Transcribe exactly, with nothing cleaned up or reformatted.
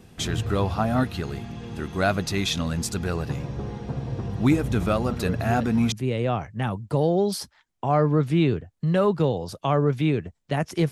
structures grow hierarchically through gravitational instability. We have developed an ab initio V A R. Now, goals are reviewed. No goals are reviewed. That's if